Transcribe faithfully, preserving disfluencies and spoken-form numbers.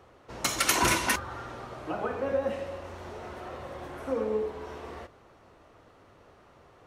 Lightweight, baby. Go.